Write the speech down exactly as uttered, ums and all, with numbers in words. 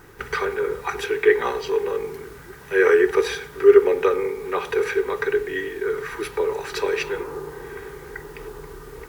keine Einzelgänger, sondern naja, jedenfalls würde man dann nach der Filmakademie äh, Fußball aufzeichnen.